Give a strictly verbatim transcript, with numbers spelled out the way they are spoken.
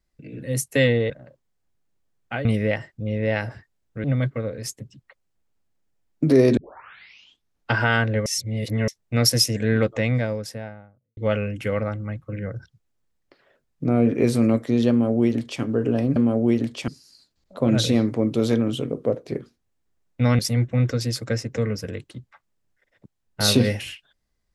Este, ay, ni idea, ni idea. No me acuerdo de este tipo. Del Ajá, LeBron es mi señor. No sé si lo tenga, o sea, igual Jordan, Michael Jordan. No, es uno que se llama Will Chamberlain, se llama Will Cham- con Órale. cien puntos en un solo partido. No, en cien puntos hizo casi todos los del equipo. A Sí, ver.